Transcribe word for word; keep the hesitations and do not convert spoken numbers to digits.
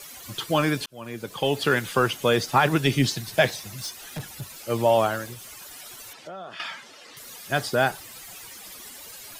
twenty to twenty. The Colts are in first place, tied with the Houston Texans, of all irony. Uh, that's that.